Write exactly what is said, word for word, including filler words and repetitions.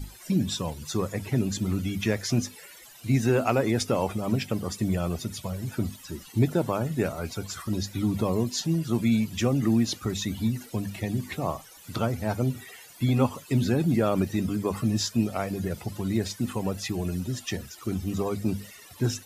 Theme-Song zur Erkennungsmelodie Jacksons. Diese allererste Aufnahme stammt aus dem Jahr neunzehnhundertzweiundfünfzig. Mit dabei der Altsaxophonist Lou Donaldson sowie John Lewis, Percy Heath und Kenny Clarke. Drei Herren, die noch im selben Jahr mit den Vibraphonisten eine der populärsten Formationen des Jazz gründen sollten. Das